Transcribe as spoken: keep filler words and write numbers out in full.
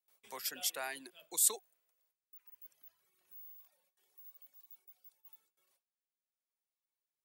Buschenstein au saut.